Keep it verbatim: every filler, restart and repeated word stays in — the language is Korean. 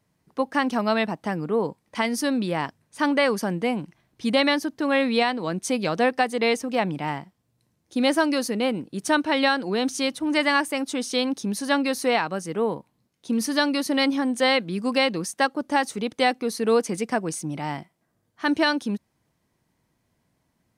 극복한 경험을 바탕으로 단순 미학, 상대 우선 등 비대면 소통을 위한 원칙 여덟 가지를 소개합니다. 김혜성 교수는 이천팔 년 오엠씨 총재장학생 출신 김수정 교수의 아버지로 김수정 교수는 현재 미국의 노스다코타 주립대학 교수로 재직하고 있습니다. 한편 김